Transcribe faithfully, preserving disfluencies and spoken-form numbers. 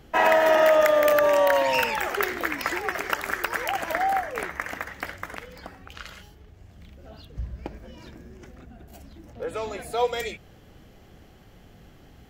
There's only so many.